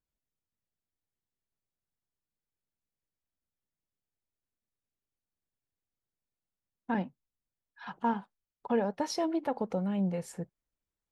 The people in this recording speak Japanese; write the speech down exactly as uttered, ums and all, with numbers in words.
はい。あ、これ私は見たことないんです